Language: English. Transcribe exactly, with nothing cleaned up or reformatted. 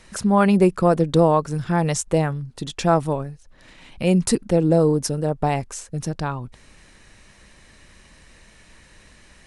Next morning they caught their dogs and harnessed them to the travois, and took their loads on their backs and set out.